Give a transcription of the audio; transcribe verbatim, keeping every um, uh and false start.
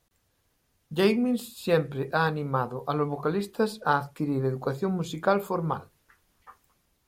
James siempre ha animado a los vocalistas a adquirir educación musical formal.